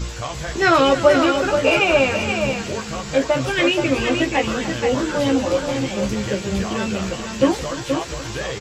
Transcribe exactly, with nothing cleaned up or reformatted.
No, pues yo creo que estar con alguien que me muestre cariño es muy amoroso. ¿Tú? ¿Tú?